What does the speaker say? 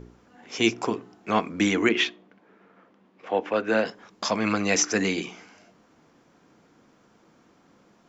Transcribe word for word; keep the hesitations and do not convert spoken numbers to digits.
He could not be reached for further commitment yesterday.